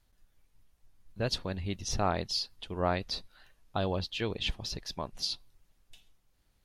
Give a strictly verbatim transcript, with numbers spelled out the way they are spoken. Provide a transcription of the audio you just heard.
That's when he decides to write "I Was Jewish for Six Months".